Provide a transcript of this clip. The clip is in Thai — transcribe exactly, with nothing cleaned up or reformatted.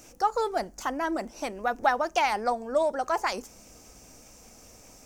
ก็คือเหมือนฉันน่ะเหมือนเห็นแวบๆว่าแกลงรูปแล้วก็ใส่